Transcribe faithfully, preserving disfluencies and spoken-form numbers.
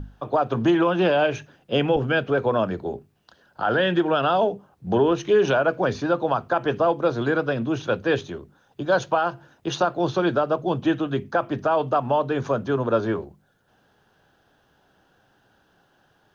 quatro bilhões de reais em movimento econômico. Além de Blumenau, Brusque já era conhecida como a capital brasileira da indústria têxtil e Gaspar está consolidada com o título de capital da moda infantil no Brasil.